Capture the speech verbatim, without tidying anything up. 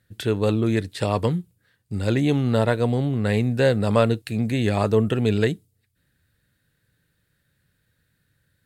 வல்லுயிர் சாபம் நலியும் நரகமும் நைந்த நமனுக்கிங்கு யாதொன்றுமில்லை.